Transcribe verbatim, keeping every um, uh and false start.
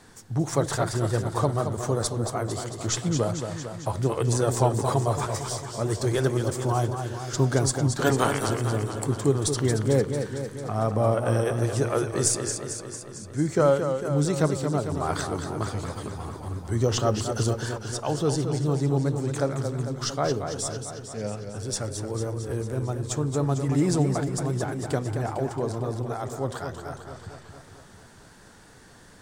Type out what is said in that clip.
Buchvertrag, den ich ja bekommen habe, bevor das Buch eigentlich geschrieben war, auch nur in dieser Form bekommen habe, weil ich durch Element of Crime schon ganz gut drin war, also in der kulturindustriellen Welt. Aber äh, ist, ist, ist, Bücher, Musik habe ich immer gemacht, mache ich auch immer. Und Bücher schreibe ich, also das Autor sich nicht nur in dem Moment, wo ich gerade ein Buch schreibe. Ja. Das ist halt so. Oder, wenn man schon, wenn man die Lesung macht, ist man ja eigentlich gar nicht mehr Autor, sondern so eine Art Vortrag.